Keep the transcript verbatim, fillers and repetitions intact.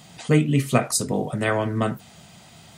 completely flexible and they're on month.